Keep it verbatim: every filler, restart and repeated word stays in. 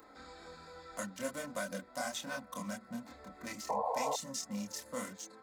are driven by their passionate commitment to placing patients' needs first